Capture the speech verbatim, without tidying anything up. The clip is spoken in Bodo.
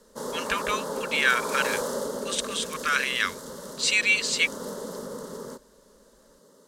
अनथावथाव खुदिया आरो कुछ कुछ हता हेयाव सिरि सिक